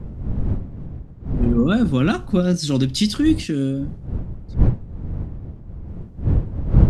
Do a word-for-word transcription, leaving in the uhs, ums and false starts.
Mais ouais, voilà quoi, ce genre de petits trucs. euh.